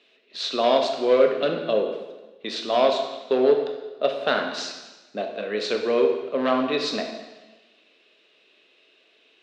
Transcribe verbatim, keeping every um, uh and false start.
His last word an oath, his last thought a fancy that there is a rope around his neck.